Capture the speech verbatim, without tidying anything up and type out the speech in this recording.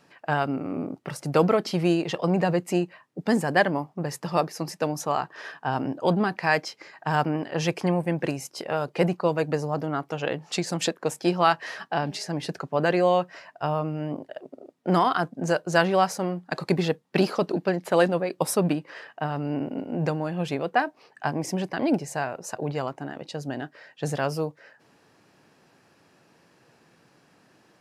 um, proste dobrotivý, že on mi dá veci úplne zadarmo, bez toho, aby som si to musela um, odmakať, um, že k nemu viem prísť uh, kedykoľvek bez ohľadu na to, že či som všetko stihla, um, či sa mi všetko podarilo. Um, no a za, zažila som ako keby, že príchod úplne celej novej osoby um, do môjho života a myslím, že tam niekde sa, sa udiala tá najväčšia zmena, že zrazu